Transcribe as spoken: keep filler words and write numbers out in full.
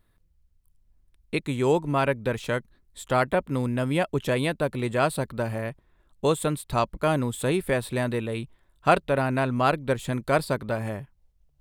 ਇੱਕ ਯੋਗ ਮਾਰਗਦਰਸ਼ਕ ਸਟਾਰਟਅੱਪ ਨੂੰ ਨਵੀਆਂ ਉਚਾਈਆਂ ਤੱਕ ਲਿਜਾ ਸਕਦਾ ਹੈ, ਉਹ ਸੰਸਥਾਪਕਾਂ ਨੂੰ ਸਹੀ ਫ਼ੈਸਲਿਆਂ ਦੇ ਲਈ ਹਰ ਤਰ੍ਹਾਂ ਨਾਲ ਮਾਰਗਦਰਸ਼ਨ ਕਰ ਸਕਦਾ ਹੈ।